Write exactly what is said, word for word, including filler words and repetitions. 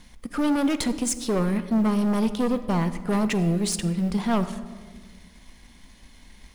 The queen undertook his cure, and by a medicated bath gradually restored him to health.